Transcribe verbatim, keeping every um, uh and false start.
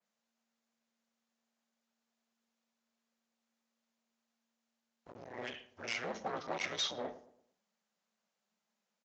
Oui, je l'ouvre, honnêtement, je vais souvent.